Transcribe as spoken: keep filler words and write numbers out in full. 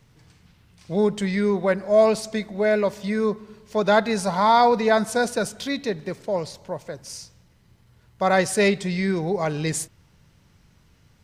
Woe to you when all speak well of you, for that is how the ancestors treated the false prophets. But I say to you who are listening,